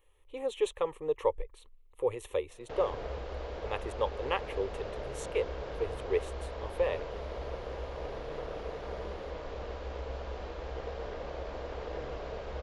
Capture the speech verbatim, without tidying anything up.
He has just come from the tropics, for his face is dark, and that is not the natural tint of his skin, for his wrists are fair.